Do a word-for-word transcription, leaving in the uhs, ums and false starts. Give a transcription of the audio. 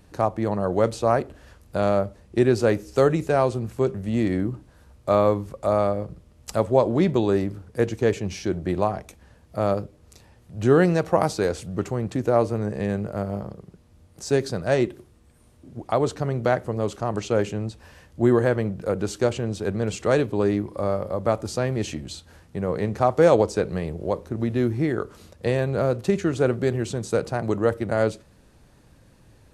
copy on our website. Uh, it is a thirty thousand foot view of, uh, of what we believe education should be like. Uh, during the process between two thousand six and eight, I was coming back from those conversations. We were having uh, discussions administratively uh, about the same issues. You know, in Coppell, what's that mean? What could we do here? And uh, teachers that have been here since that time would recognize